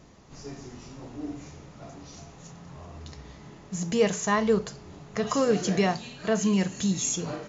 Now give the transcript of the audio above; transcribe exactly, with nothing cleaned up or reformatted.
сбер салют какой у тебя размер писи